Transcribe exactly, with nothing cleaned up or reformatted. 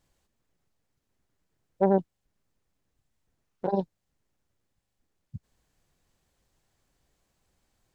مهم. مهم.